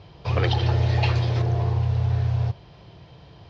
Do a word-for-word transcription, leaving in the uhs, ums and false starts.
வணக்கம்.